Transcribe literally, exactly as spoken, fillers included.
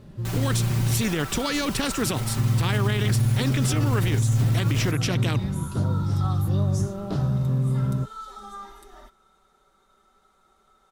Or see their Toyo test results, tire ratings, and consumer reviews. And be sure to check out